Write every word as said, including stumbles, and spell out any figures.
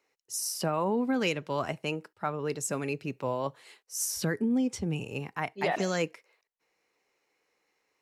so relatable, I think probably to so many people, certainly to me. I, yes. I feel like